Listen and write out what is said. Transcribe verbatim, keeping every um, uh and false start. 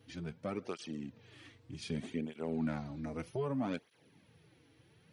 de expertos y, y se generó una, una reforma.